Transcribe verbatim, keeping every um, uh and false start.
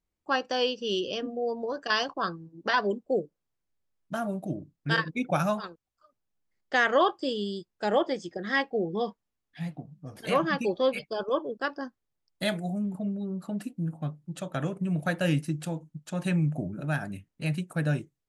Khoai tây thì em mua mỗi cái khoảng ba bốn củ. Ba bốn củ liệu À, có ít quá không? khoảng cà rốt thì cà rốt thì chỉ cần hai củ thôi. Hai củ. Ờ, Cà em rốt cũng hai thích. củ thôi vì cà rốt cũng cắt ra. Em cũng không không không thích hoặc cho cà rốt, nhưng mà khoai tây thì cho cho thêm củ nữa vào nhỉ, em thích khoai tây.